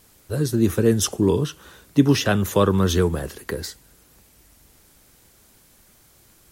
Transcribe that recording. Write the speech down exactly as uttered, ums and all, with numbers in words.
de diferents colors dibuixant formes geomètriques.